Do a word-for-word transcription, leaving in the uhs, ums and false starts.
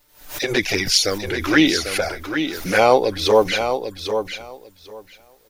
indicates some degree of fact, malabsorption.